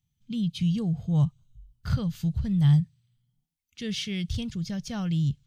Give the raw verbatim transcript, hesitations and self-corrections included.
力拒诱惑，克服困难。这是天主教教理